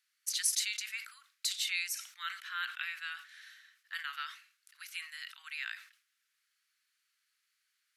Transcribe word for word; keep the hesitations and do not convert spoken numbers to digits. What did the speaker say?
It's just too difficult to choose one part over another within the audio.